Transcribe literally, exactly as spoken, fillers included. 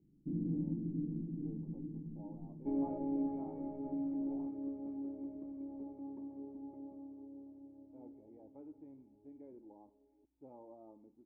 Same guy that lost. So um, it's the